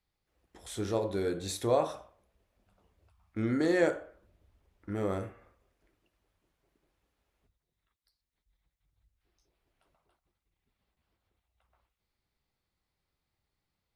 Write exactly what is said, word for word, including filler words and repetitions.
pour ce genre de- d'histoire. Mais, mais ouais.